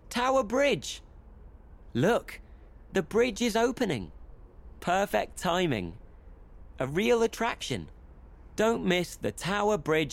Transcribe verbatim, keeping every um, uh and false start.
Tower Bridge! Look, the bridge is opening. Perfect timing. A real attraction. Don't miss the Tower Bridge